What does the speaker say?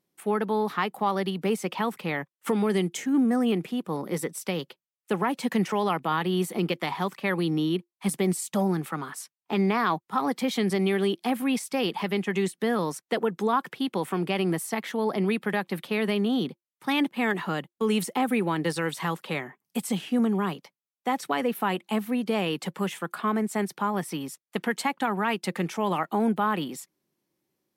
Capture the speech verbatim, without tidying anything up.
Affordable, high-quality, basic health care for more than two million people is at stake. The right to control our bodies and get the health care we need has been stolen from us. And now, politicians in nearly every state have introduced bills that would block people from getting the sexual and reproductive care they need. Planned Parenthood believes everyone deserves health care. It's a human right. That's why they fight every day to push for common-sense policies that protect our right to control our own bodies.